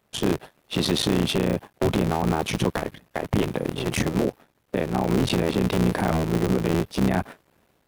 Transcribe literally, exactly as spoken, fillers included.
是其实是一些古典然后拿去做改改变的一些曲目。对，那我们一起来先听听看我们原本的今天